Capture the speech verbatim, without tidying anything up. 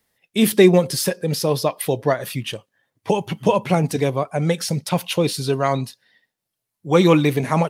if they want to set themselves up for a brighter future. Put a, put a plan together and make some tough choices around where you're living, how much